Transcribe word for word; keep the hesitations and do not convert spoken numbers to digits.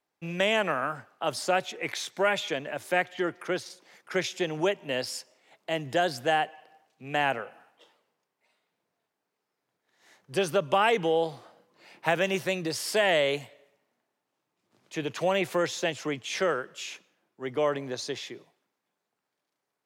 manner of such expression affect your Chris, Christian witness, and does that matter? Does the Bible have anything to say to the twenty-first century church regarding this issue?